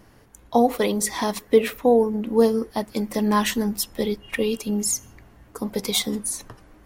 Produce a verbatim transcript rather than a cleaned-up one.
Offerings have performed well at international spirit ratings competitions.